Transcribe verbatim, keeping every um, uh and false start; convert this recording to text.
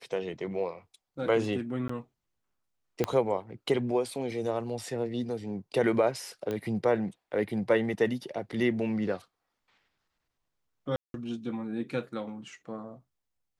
Putain, j'ai été bon là. Ah, tu étais Vas-y. bueno. Tu prêt, moi? Quelle boisson est généralement servie dans une calebasse avec une palme avec une paille métallique appelée bombilla? Ouais, je suis obligé de demander les quatre là, je suis pas.